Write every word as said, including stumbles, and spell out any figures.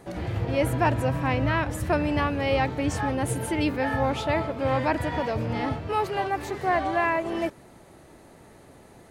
Jest bardzo fajna. Wspominamy, jak byliśmy na Sycylii we Włoszech. Było bardzo podobnie. Można na przykład dla innych